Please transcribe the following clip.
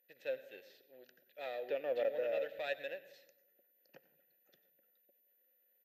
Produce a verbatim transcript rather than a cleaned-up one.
Consensus. Uh, Don't know about that. Another five minutes?